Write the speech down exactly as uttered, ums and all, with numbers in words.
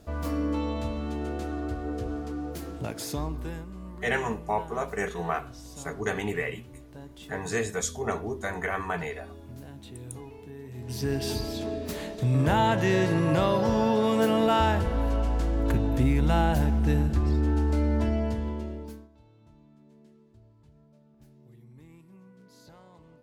Eren un poble preromà, segurament ibèric, que ens és desconegut en gran manera.